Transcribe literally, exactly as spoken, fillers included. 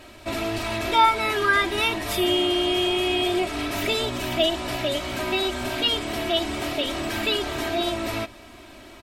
Donne-moi des thunes. Fric, fric, fric, fric, fric, fric, fric, fric, fric.